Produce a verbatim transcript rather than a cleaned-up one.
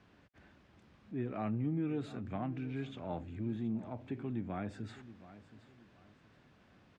There are numerous advantages of using optical devices.